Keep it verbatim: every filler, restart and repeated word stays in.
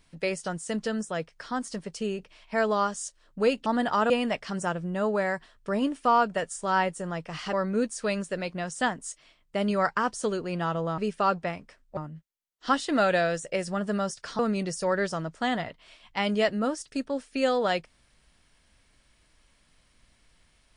based on symptoms like constant fatigue, hair loss, weight gain, auto gain that comes out of nowhere, brain fog that slides in like a head, or mood swings that make no sense, then you are absolutely not alone. V Fog Bank. Hashimoto's is one of the most common immune disorders on the planet, and yet most people feel like